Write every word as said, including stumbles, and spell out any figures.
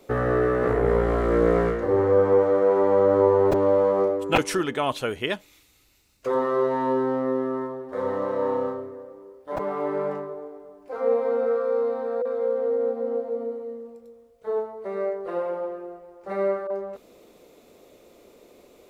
No true legato here.